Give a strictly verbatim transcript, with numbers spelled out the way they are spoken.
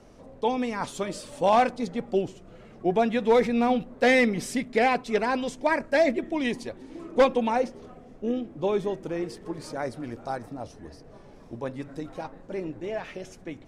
Tomem ações fortes de pulso. O bandido hoje não teme sequer atirar nos quartéis de polícia, quanto mais um, dois ou três policiais militares nas ruas. O bandido tem que aprender a respeitar.